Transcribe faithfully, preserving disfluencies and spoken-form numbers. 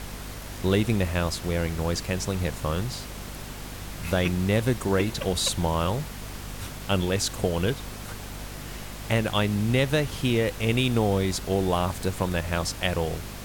leaving the house wearing noise-cancelling headphones. They never greet or smile unless cornered. And I never hear any noise or laughter from the house at all.